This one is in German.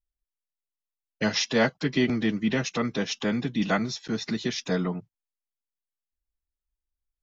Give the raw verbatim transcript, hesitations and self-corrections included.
Er stärkte gegen den Widerstand der Stände die landesfürstliche Stellung.